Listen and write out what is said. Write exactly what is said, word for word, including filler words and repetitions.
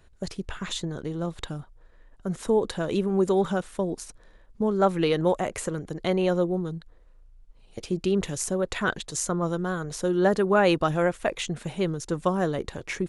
that he passionately loved her, and thought her, even with all her faults, more lovely and more excellent than any other woman. Yet he deemed her so attached to some other man, so led away by her affection for him as to violate her true